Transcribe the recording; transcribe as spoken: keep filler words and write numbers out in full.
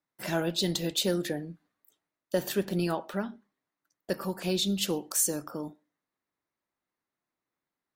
Courage and Her Children, The Threepenny Opera, The Caucasian Chalk Circle.